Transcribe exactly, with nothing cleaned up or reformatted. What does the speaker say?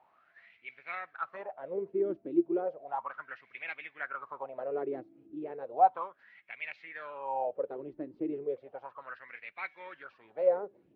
Y empezó a hacer anuncios, películas, una por ejemplo su primera película creo que fue con Imanol Arias y Ana Duato, también ha sido protagonista en series muy exitosas como Los Hombres de Paco, Yo soy Bea,